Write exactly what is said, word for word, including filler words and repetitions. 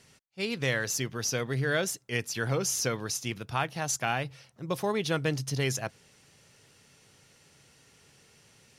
Hey there, super sober heroes. It's your host, Sober Steve, the podcast guy. And before we jump into today's episode,